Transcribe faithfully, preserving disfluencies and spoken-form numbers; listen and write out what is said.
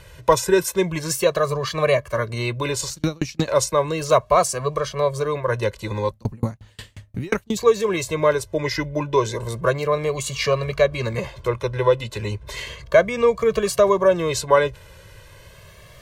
в непосредственной близости от разрушенного реактора, где и были сосредоточены основные запасы выброшенного взрывом радиоактивного топлива. Верхний слой земли снимали с помощью бульдозеров с бронированными усеченными кабинами, только для водителей. Кабины укрыты листовой броней, и самолет